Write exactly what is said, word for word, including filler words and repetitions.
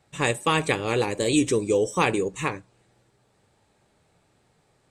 派发展而来的一种油画流派。